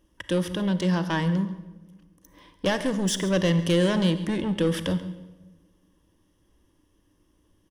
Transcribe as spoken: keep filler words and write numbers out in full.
dufter, når det har regnet. Jeg kan huske, hvordan gaderne i byen dufter.